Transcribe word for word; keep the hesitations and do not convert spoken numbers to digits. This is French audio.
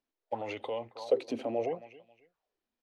T'as mangé quoi? C'est toi qui t'es fait à manger?